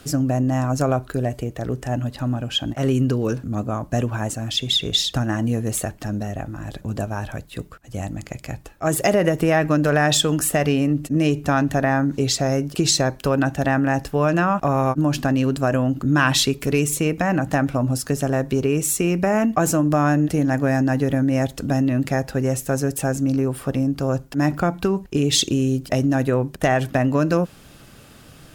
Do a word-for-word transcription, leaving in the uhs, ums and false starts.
Bízunk benne az alapkőletétel után, hogy hamarosan elindul maga a beruházás is, és talán jövő szeptemberre már oda várhatjuk a gyermekeket. Az eredeti elgondolásunk szerint négy tanterem és egy kisebb tornaterem lett volna a mostani udvarunk másik részében, a templomhoz közelebbi részében, azonban tényleg olyan nagy örömért bennünket, hogy ezt az ötszáz millió forintot megkaptuk, és így egy nagyobb tervben gondol.